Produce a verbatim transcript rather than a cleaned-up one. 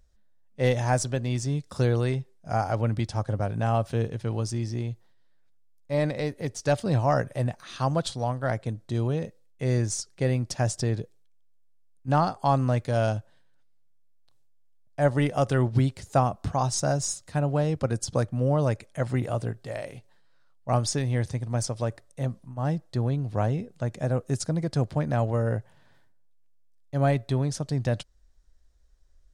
It hasn't been easy, clearly. Uh, I wouldn't be talking about it now if it, if it was easy. And it, it's definitely hard. And how much longer I can do it is getting tested, not on like a every other week thought process kind of way, but it's like more like every other day, where I'm sitting here thinking to myself, like, am I doing right? Like, I don't, it's going to get to a point now where, am I doing something detrimental?